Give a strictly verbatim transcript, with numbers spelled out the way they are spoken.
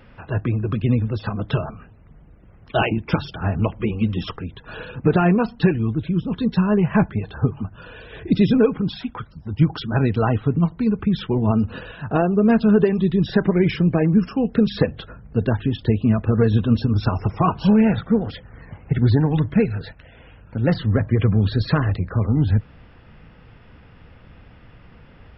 that being the beginning of the summer term. I trust I am not being indiscreet, but I must tell you that he was not entirely happy at home. It is an open secret that the Duke's married life had not been a peaceful one, and the matter had ended in separation by mutual consent, the Duchess taking up her residence in the south of France. Oh, yes, of course. It was in all the papers. The less reputable society columns had...